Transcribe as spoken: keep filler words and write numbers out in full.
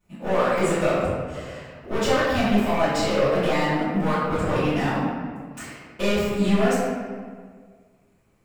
Or is it both? Whichever camp you fall into, again, work with what you know. If you are